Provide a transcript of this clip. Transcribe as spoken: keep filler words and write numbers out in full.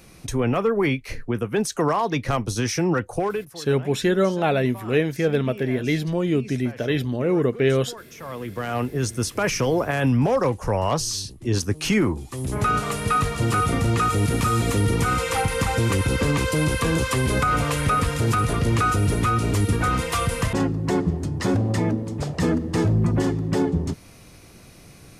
To another week with a Vince Guaraldi composition recorded for Se opusieron a la influencia del materialismo y utilitarismo europeos. Charlie Brown is the special and motocross is the cue.